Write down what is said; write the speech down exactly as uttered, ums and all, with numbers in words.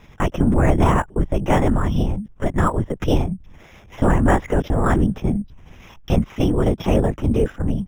I can wear that with a gun in my hand, but not with a pen. So I must go to Lymington and see what a tailor can do for me.